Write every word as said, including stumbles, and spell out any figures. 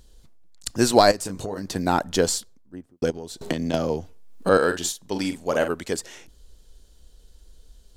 this is why it's important to not just read food labels and know or, or just believe whatever, because